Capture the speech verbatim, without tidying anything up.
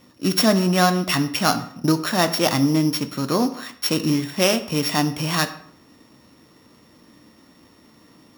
이천이 년 단편 노크하지 않는 집으로 제일 회 대산대학